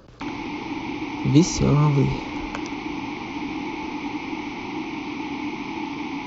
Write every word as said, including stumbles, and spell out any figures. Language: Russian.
веселый